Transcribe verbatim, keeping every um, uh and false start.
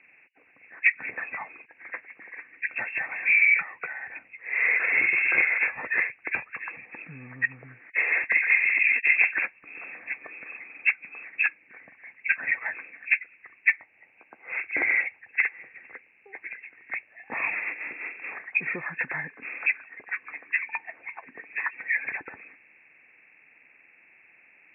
So hard to bite.